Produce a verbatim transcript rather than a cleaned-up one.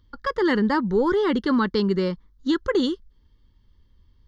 பக்கத்துல இருந்தா போரே அடிக்க மாட்டேங்குதே, எப்படி?